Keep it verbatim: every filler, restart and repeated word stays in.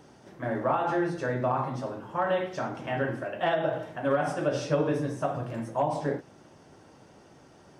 Mary Rogers, Jerry Bach and Sheldon Harnick, John Kander and Fred Ebb, and the rest of us show business supplicants all stripped